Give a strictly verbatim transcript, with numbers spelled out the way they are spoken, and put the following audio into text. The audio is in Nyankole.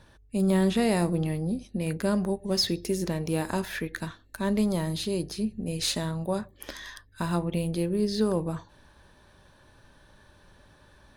Enyanja ya Bunyonyi negambaho kuba Switzerland ya Africa kandi enyanja egi neshangwa aha burengye bw'eizooba.